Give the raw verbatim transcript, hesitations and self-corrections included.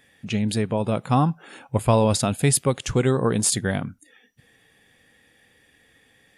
james a ball dot com, or follow us on Facebook, Twitter, or Instagram.